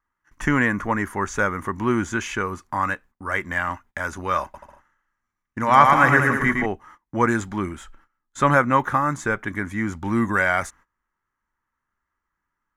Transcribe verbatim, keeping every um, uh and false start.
Tune in twenty-four seven for blues. This show's on it right now as well. You know, often I hear from people, what is blues? Some have no concept and confuse bluegrass